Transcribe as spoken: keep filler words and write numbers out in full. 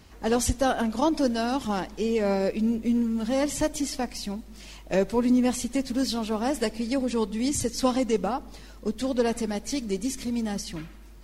Alors c'est un, un grand honneur et euh, une, une réelle satisfaction euh, pour l'Université Toulouse Jean Jaurès d'accueillir aujourd'hui cette soirée débat autour de la thématique des discriminations.